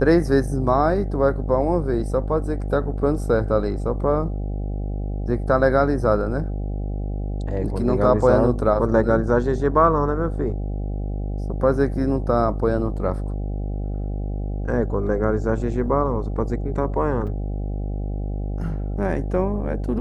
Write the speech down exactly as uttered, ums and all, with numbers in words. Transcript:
três vezes mais, tu vai comprar uma vez. Só pra dizer que tá comprando certo ali. Só pra dizer que tá legalizada, né? É, que não tá apoiando o tráfico. Pode legalizar, né? G G Balão, né, meu filho? Só pra dizer que não tá apoiando o tráfico. É, quando legalizar G G Balão, só pode dizer que não tá apoiando. É, então é tudo.